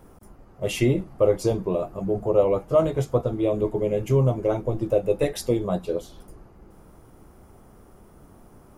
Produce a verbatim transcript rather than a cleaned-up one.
Així, per exemple, amb un correu electrònic es pot enviar un document adjunt amb gran quantitat de text o imatges.